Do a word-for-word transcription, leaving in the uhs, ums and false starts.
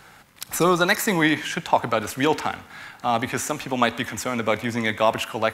So the next thing we should talk about is real time, uh, because some people might be concerned about using a garbage collector